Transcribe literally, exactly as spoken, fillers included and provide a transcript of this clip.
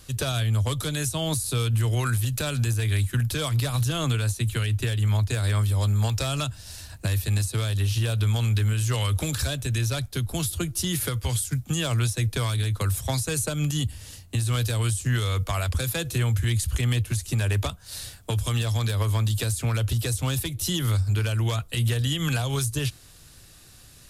C'est à une reconnaissance du rôle vital des agriculteurs, gardiens de la sécurité alimentaire et environnementale. La F N S E A et les J A demandent des mesures concrètes et des actes constructifs pour soutenir le secteur agricole français. Samedi, ils ont été reçus par la préfète et ont pu exprimer tout ce qui n'allait pas. Au premier rang des revendications, l'application effective de la loi Egalim, la hausse des